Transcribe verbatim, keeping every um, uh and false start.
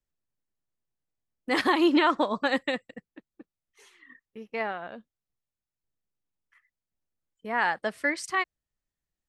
I know. Yeah. Yeah. The first time